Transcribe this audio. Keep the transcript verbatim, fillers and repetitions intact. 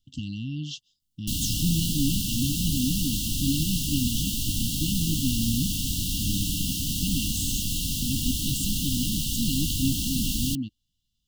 décalage, euh,